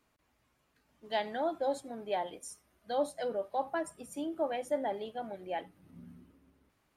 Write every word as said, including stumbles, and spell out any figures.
Ganó dos Mundiales, dos Eurocopas y cinco veces la Liga Mundial.